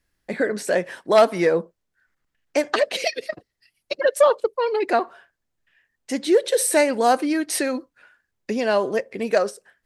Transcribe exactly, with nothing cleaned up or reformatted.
I heard him say, love you. And I came in, he gets off the phone and I go, did you just say love you to, you know, and he goes,